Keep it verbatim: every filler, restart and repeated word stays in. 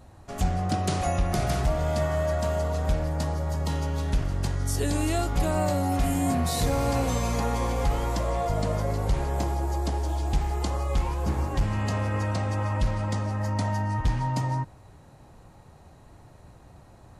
To your golden shore.